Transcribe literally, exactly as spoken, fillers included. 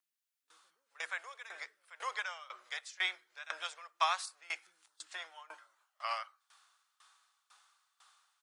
But if I do get a, if I do get a get stream, then I'm just going to pass the stream on uh,